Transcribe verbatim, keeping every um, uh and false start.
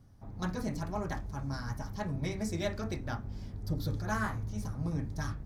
มันก็เห็นชัดว่าเราดัดฟันมาจ้ะถ้าหนูไม่ไม่ซีเรียสก็ติดแบบถูกสุดก็ได้ที่ สามหมื่น จ้ะ